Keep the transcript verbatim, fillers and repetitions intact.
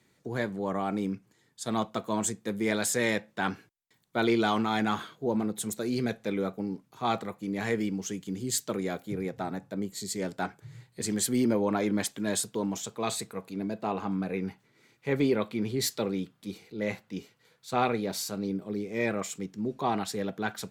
puheenvuoroa, niin sanottakoon sitten vielä se, että välillä on aina huomannut semmoista ihmettelyä, kun hard rockin ja heavy musiikin historiaa kirjataan, että miksi sieltä esimerkiksi viime vuonna ilmestyneessä tuommoissa Classic Rockin ja Metal Hammerin Heavy Rockin historiikki-lehti sarjassa, niin oli Aerosmith mukana siellä Black